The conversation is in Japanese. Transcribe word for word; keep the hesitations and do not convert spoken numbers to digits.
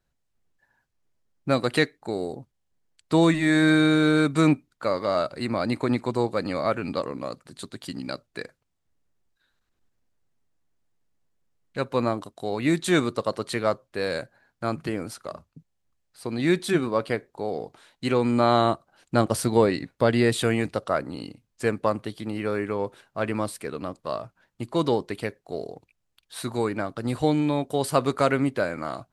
なんか結構、どういう文化が今、ニコニコ動画にはあるんだろうなってちょっと気になって。やっぱなんかこう、YouTube とかと違って、なんていうんですか。その YouTube は結構、いろんな、なんかすごいバリエーション豊かに、全般的にいろいろありますけど、なんか、ニコ動って結構、すごいなんか日本のこうサブカルみたいな